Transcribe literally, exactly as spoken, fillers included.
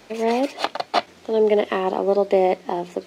red. Then I'm going to add a little bit of the